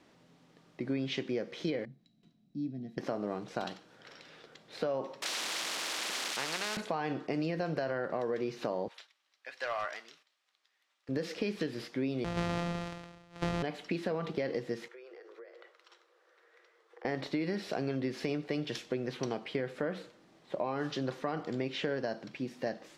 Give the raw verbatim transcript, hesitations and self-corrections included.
The green should be up here, even if it's on the wrong side. So, I'm gonna find any of them that are already solved, if there are any. In this case, there's this green. The next piece I want to get is this green and red. And to do this, I'm gonna do the same thing, just bring this one up here first. So orange in the front, and make sure that the piece that's